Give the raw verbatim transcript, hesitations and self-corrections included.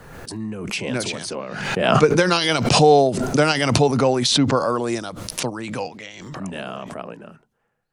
No chance no whatsoever. Chance. Yeah, but they're not going to pull. They're not going to pull the goalie super early in a three-goal game. Probably. No, probably not.